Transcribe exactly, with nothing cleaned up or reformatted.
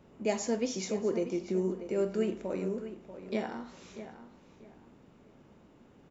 their service is so good that they do they will do it for you yeah